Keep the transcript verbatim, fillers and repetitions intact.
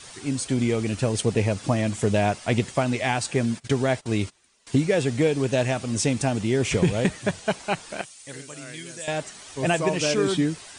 in studio, going to tell us what they have planned for that. I get to finally ask him directly. You guys are good with that happening at the same time at the air show, right? Everybody knew yes. that. We'll and I've been assured